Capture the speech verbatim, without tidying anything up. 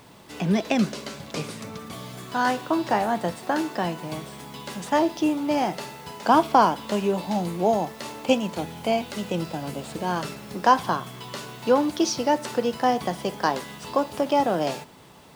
エムエム です。はい、今回は雑談会です。最近ね、ガファ という本を手に取って見てみたのですが、ガファ、よん騎士が作り変えた世界、スコット・ギャロウェイ